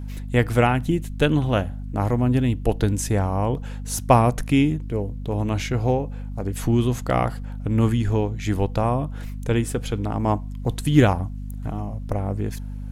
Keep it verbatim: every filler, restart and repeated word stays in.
jak vrátit tenhle nahromaděný potenciál zpátky do toho našeho, a v úvozovkách, nového života, který se před náma otvírá právě v